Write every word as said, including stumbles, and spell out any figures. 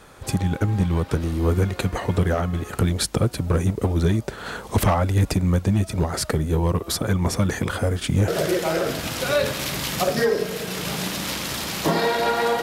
للأمن الوطني، وذلك بحضور عامل إقليم سطات إبراهيم أبو زيد وفعاليات مدنية وعسكرية ورؤساء المصالح الخارجية.